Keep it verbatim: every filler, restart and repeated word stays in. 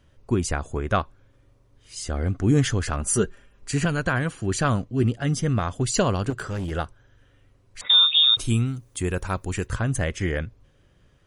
跪下回道：“小人不愿受赏赐，只上那大人府上为您鞍牵马后效劳就可以了。”听觉得他不是贪财之人，